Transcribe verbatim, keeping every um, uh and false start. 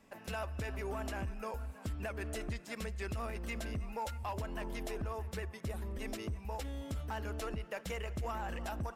Love, baby, wanna know. Now, baby, you give me, you know, give me more. I wanna give you love, baby, yeah, give me more. I don't need a care,